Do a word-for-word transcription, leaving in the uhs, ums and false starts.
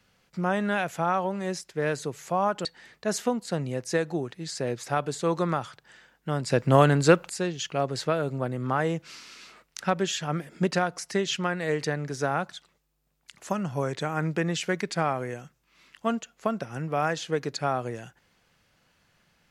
Meine Erfahrung ist, wer sofort, das funktioniert sehr gut. Ich selbst habe es so gemacht. neunzehnhundertneunundsiebzig, ich glaube es war irgendwann im Mai, habe ich am Mittagstisch meinen Eltern gesagt, von heute an bin ich Vegetarier. Und von da an war ich Vegetarier.